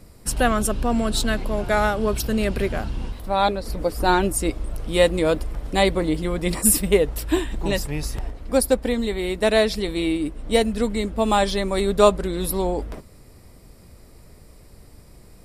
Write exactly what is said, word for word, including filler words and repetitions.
Spreman za pomoć, nekoga uopšte nije briga. Stvarno su Bosanci jedni od najboljih ljudi na svijetu. U kom smislu? Gostoprimljivi, darežljivi, jedni drugim pomažemo i u dobru i u zlu.